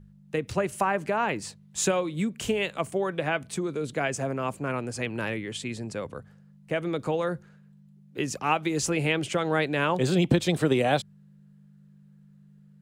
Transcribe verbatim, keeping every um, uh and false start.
They play five guys. So you can't afford to have two of those guys have an off night on the same night or your season's over. Kevin McCullough is obviously hamstrung right now. Isn't he pitching for the Astros?